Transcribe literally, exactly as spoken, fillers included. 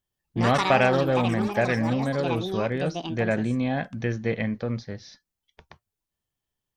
No ha parado de aumentar el número de usuarios de la línea desde entonces.